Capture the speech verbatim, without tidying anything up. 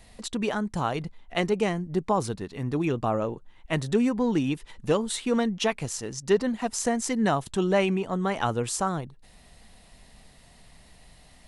to be untied and again deposited in the wheelbarrow. And do you believe those human jackasses didn't have sense enough to lay me on my other side?